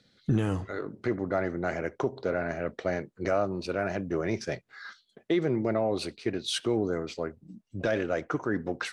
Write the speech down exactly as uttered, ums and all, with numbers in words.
No. Uh, people don't even know how to cook. They don't know how to plant gardens. They don't know how to do anything. Even when I was a kid at school, there was like day-to-day cookery books